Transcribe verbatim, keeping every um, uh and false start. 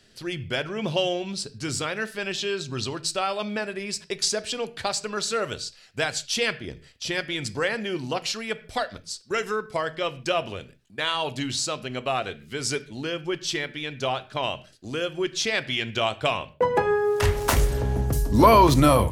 Three-bedroom homes, designer finishes, resort-style amenities, exceptional customer service. That's Champion. Champion's brand new luxury apartments. River Park of Dublin. Now do something about it. Visit live with champion dot com. live with champion dot com. Lowe's knows